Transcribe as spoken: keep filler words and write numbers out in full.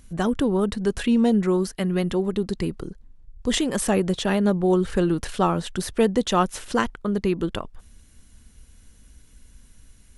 Without a word, the three men rose and went over to the table, pushing aside the china bowl filled with flowers to spread the charts flat on the tabletop.